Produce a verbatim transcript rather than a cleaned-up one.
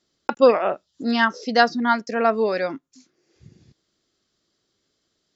Dopo mi ha affidato un altro lavoro.